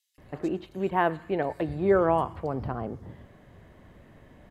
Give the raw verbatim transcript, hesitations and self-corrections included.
Like we each, we'd have, you know, a year off one time.